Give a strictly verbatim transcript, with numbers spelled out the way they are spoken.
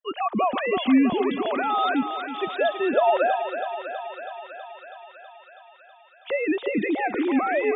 Here's what's going on. Success is all that.